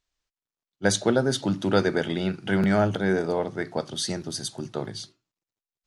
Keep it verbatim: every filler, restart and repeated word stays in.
La Escuela de Escultura de Berlín reunió alrededor de cuatrocientos escultores.